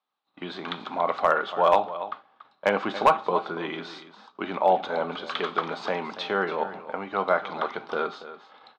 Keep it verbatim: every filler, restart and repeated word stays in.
using the modifier as well. And if we select both of these, we can Alt-M and just give them the same material. And we go back and look at this.